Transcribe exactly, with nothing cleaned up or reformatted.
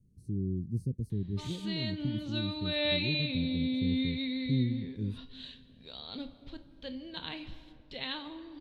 series. This episode was written on the T V series was created by Jack Schaefer, who is gonna put the knife down.